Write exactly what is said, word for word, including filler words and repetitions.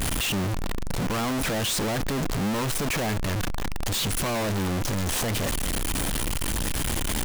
The brown thrush selected most attractive is to follow him to the thicket.